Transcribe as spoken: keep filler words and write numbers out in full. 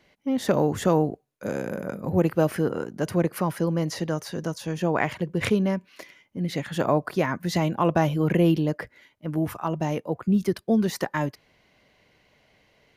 En zo zo, uh, hoor ik wel veel dat hoor ik van veel mensen dat ze dat ze zo eigenlijk beginnen. En dan zeggen ze ook: "Ja, we zijn allebei heel redelijk en we hoeven allebei ook niet het onderste uit